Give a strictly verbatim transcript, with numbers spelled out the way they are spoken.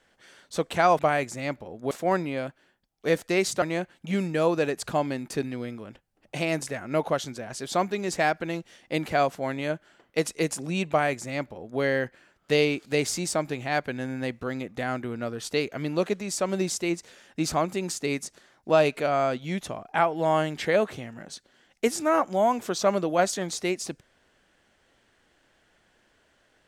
So Cal, by example, with California, if they start you, you know that it's coming to New England. Hands down, no questions asked. If something is happening in California, it's it's lead by example, where they they see something happen and then they bring it down to another state. I mean, look at these some of these states, these hunting states like uh, Utah, outlawing trail cameras. It's not long for some of the western states to